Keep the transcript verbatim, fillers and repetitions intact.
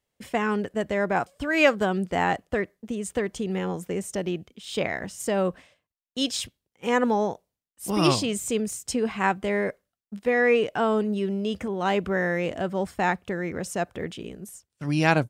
found that there are about three of them that thir these thirteen mammals they studied share. So each animal species Whoa. seems to have their very own unique library of olfactory receptor genes. Three out of